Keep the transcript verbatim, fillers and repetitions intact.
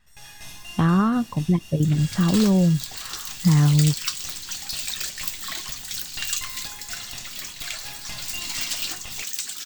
Đó cũng là bị nợ xấu luôn. Là